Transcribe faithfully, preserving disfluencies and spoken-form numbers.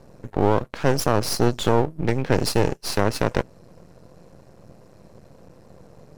伯堪萨斯州林肯县辖下的